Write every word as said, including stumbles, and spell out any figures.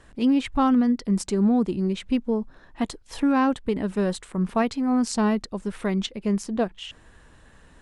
The English Parliament, and still more the English people, had throughout been averse from fighting on the side of the French against the Dutch.